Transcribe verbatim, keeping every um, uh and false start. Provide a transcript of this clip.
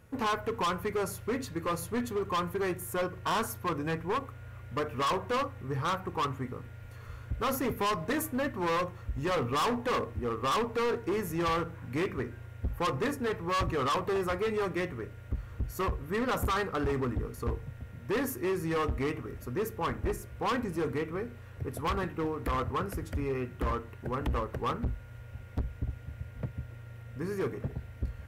You don't have to configure switch because switch will configure itself as per the network, but router we have to configure. Now see, for this network, your router, your router is your gateway. For this network, your router is again your gateway. So we will assign a label here. So this is your gateway. So this point, this point is your gateway. It's one ninety-two dot one sixty-eight dot one dot one. This is your gateway.